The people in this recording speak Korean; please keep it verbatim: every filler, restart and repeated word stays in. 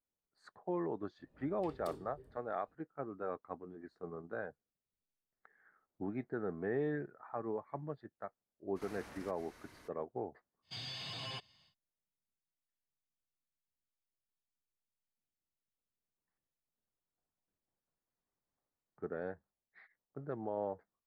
스콜 오듯이 비가 오지 않나? 전에 아프리카를 내가 가본 적이 있었는데 우기 때는 매일 하루 한 번씩 딱 오전에 비가 오고 그치더라고. 그래. 근데 뭐